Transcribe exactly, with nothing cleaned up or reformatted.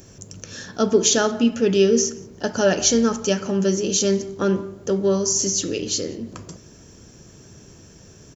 A bookshelf be produced, a collection of their conversations on the world's situation.